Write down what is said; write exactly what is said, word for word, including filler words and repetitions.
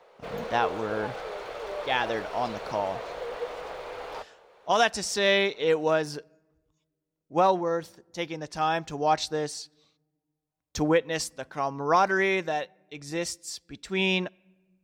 that were gathered on the call. All that to say, it was well worth taking the time to watch this, to witness the camaraderie that exists between